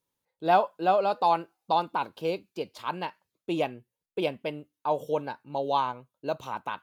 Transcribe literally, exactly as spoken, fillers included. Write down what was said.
แล้วแล้วแล้วตอนตอนตัดเค้กเจ็ดชั้นน่ะเปลี่ยนเปลี่ยนเป็นเอาคนน่ะมาวางแล้วผ่าตัด